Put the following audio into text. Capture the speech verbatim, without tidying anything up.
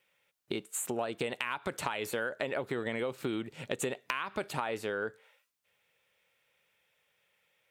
It's like an appetizer. And okay, we're going to go food. It's an appetizer